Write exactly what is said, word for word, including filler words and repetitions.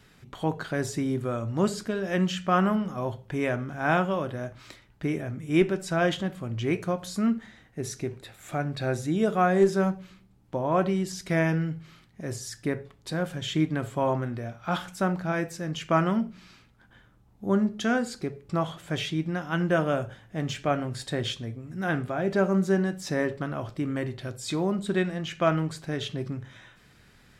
Progressive Muskelentspannung, auch P M R oder P M E bezeichnet, von Jacobson. Es gibt Fantasiereise, Bodyscan, es gibt verschiedene Formen der Achtsamkeitsentspannung und es gibt noch verschiedene andere Entspannungstechniken. In einem weiteren Sinne zählt man auch die Meditation zu den Entspannungstechniken.